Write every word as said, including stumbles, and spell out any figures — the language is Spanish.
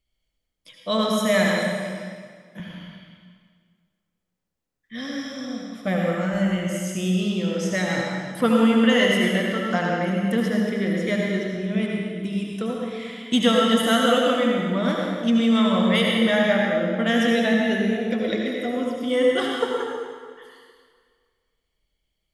O sea, fue madre, sí, o sea, fue muy predecible totalmente, o sea, que yo decía, Dios mío, bendito. Y yo, yo estaba solo con mi mamá y mi mamá me, me agarró el brazo y era, Dios mío, Camila, ¿qué estamos viendo?